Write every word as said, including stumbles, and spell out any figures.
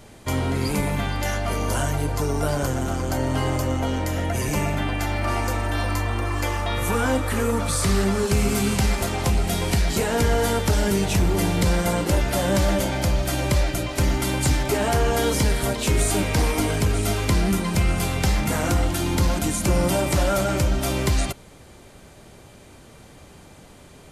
Вокруг земли я полечу на облака, тебя захвачу с собой, нам будет здорово.